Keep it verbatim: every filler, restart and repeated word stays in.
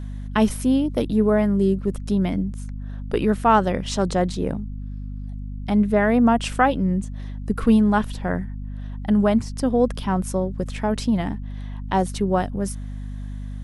I see that you are in league with demons, but your father shall judge you." And very much frightened, the queen left her, and went to hold counsel with Troutina as to what was